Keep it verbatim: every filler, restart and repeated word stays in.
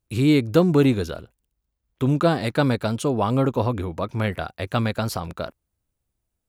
ही एकदम बरी गजाल. तुमकां एकामेकांचो वांगड कहो घेवपाक मेळटा एकामेकांसामकार.